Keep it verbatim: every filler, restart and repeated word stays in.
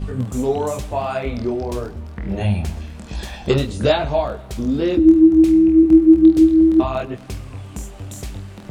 glorify your name. And it's that hard. Live God